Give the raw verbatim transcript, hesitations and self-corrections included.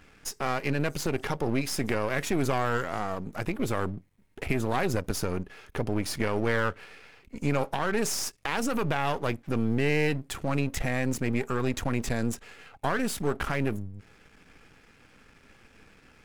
uh, in an episode a couple weeks ago. Actually, it was our, um, I think it was our Hazel Eyes episode a couple weeks ago, where, you know, artists, as of about like the mid twenty tens, maybe early twenty tens, artists were kind of